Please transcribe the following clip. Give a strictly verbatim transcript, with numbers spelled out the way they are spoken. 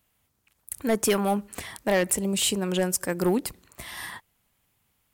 на тему «Нравится ли мужчинам женская грудь?».